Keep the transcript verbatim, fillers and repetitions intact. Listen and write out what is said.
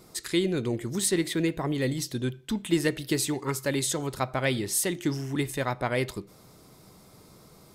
Screen, donc vous sélectionnez parmi la liste de toutes les applications installées sur votre appareil celle que vous voulez faire apparaître